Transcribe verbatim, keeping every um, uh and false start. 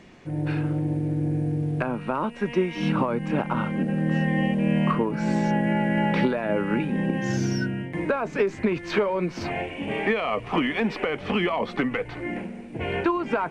Erwarte dich heute Abend. Kuss, Clarice. Das ist nichts für uns. Ja, früh ins Bett, früh aus dem Bett. Du sagst